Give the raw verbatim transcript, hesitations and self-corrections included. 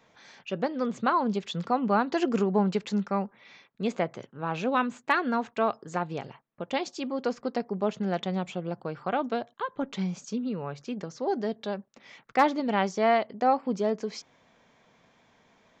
że będąc małą dziewczynką, byłam też grubą dziewczynką. Niestety, ważyłam stanowczo za wiele. Po części był to skutek uboczny leczenia przewlekłej choroby, a po części miłości do słodyczy. W każdym razie do chudzielców